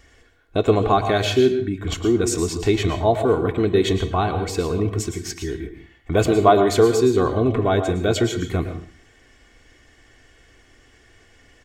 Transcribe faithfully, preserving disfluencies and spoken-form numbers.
Nothing on the podcast should be construed as solicitation or offer or recommendation to buy or sell any specific security. Investment advisory services are only provided to investors who become